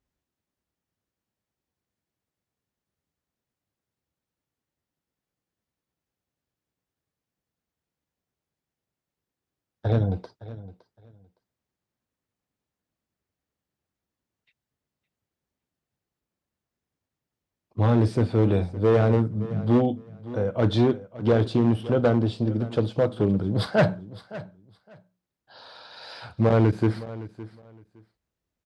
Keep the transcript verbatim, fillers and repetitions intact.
Evet, evet, evet. Maalesef öyle ve yani bu e, acı gerçeğin üstüne ben de şimdi gidip çalışmak zorundayım. Maalesef.